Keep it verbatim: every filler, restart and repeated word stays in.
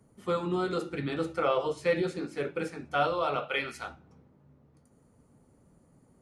Fue uno de los primeros trabajos serios en ser presentado a la prensa.